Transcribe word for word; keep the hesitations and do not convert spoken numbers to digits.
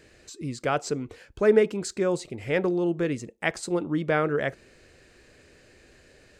He's got some playmaking skills. He can handle a little bit. He's an excellent rebounder.